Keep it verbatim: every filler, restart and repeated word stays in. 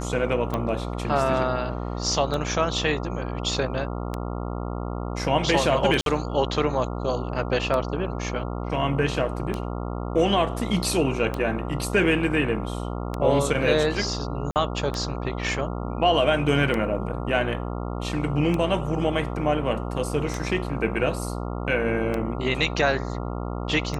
Bu sene de vatandaşlık için ha, isteyecek. Sanırım şu an şey değil mi? üç sene. Şu an beş artı bir. Oturum, oturum hakkı al. Ha, beş artı bir mi şu an? Şu an beş artı bir. on artı X olacak yani. X de belli değil henüz. on seneye e, çıkacak. Siz ne yapacaksın peki şu an? Valla ben dönerim herhalde. Yani şimdi bunun bana vurmama ihtimali var. Tasarı şu şekilde biraz. Ee... Yeni gelecek